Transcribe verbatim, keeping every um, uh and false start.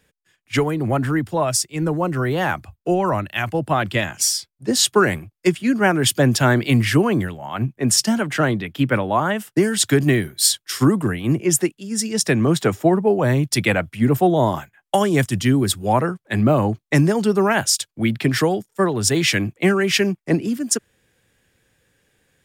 Join Wondery Plus in the Wondery app or on Apple Podcasts. This spring, if you'd rather spend time enjoying your lawn instead of trying to keep it alive, there's good news. TruGreen is the easiest and most affordable way to get a beautiful lawn. All you have to do is water and mow, and they'll do the rest. Weed control, fertilization, aeration, and even some...